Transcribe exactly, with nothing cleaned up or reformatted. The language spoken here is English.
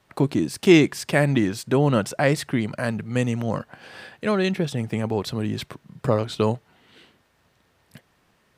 cookies, cakes, candies, donuts, ice cream, and many more. You know, the interesting thing about some of these pr products though,